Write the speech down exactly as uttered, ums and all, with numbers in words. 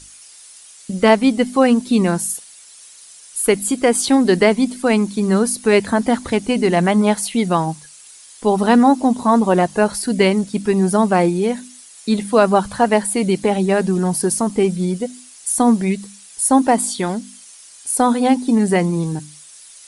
David Fuenquinos. Cette citation de David Fuenquinos peut être interprétée de la manière suivante. Pour vraiment comprendre la peur soudaine qui peut nous envahir, il faut avoir traversé des périodes où l'on se sentait vide, sans but, sans passion, sans rien qui nous anime.